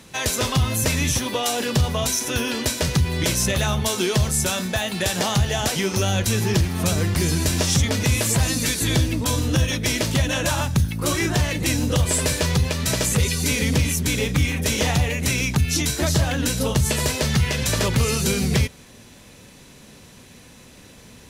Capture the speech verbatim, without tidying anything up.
Her zaman seni şu bağrıma bastım. Bir selam alıyorsan benden hala yıllardır farkı. Şimdi sen bütün bunları bir kenara koyuverdin dost. Zevklerimiz bile bir diyerdik, çift kaşarlı tost. Kapıldın bir